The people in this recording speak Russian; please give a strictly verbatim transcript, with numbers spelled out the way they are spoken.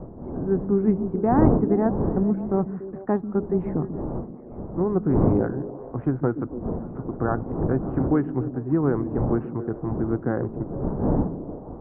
за свою жизнь себя и доверяться тому, что скажет кто-то еще? Ну, например, вообще становится такой практикой, да, чем больше мы что-то делаем, тем больше мы к этому привыкаем, тем